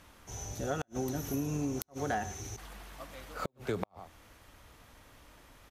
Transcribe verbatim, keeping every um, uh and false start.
do đó là nuôi nó cũng không có đạt. Không từ bỏ.